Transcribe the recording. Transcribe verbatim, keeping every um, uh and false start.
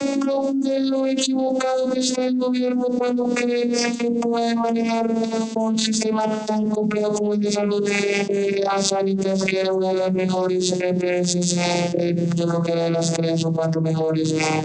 Un modelo equivocado está el gobierno cuando cree que puede manejar un sistema tan complejo como el de salud de las sanidades que es una de las mejores empresas. Yo creo que de las tres o cuatro mejores